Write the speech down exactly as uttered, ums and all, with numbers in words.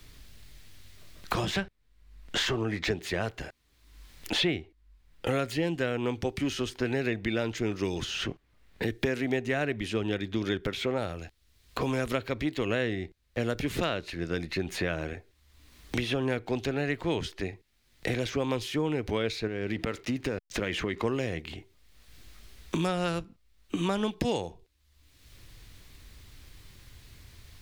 Cosa? Sono licenziata? Sì. L'azienda non può più sostenere il bilancio in rosso e per rimediare bisogna ridurre il personale. Come avrà capito lei, è la più facile da licenziare. Bisogna contenere i costi e la sua mansione può essere ripartita tra i suoi colleghi. Ma... ma non può.